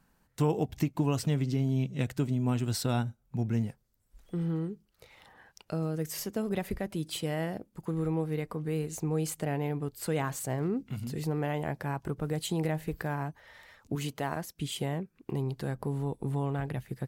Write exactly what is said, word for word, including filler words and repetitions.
tvou optiku vlastně vidění, jak to vnímáš ve své bublině. Mm-hmm. Uh, tak co se toho grafika týče, pokud budu mluvit jakoby z mojí strany, nebo co já jsem, mm-hmm. což znamená nějaká propagační grafika, užitá spíše, není to jako vo, volná grafika,